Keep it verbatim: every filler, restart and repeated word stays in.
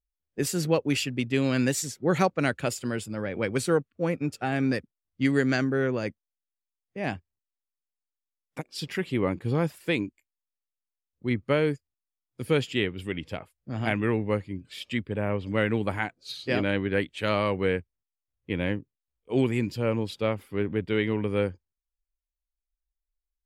This is what we should be doing. This is, we're helping our customers in the right way. Was there a point in time that you remember like, yeah? That's a tricky one because I think we both, the first year was really tough uh-huh. and we're all working stupid hours and wearing all the hats, yep. you know, with H R, we're, you know, all the internal stuff. We're, we're doing all of the,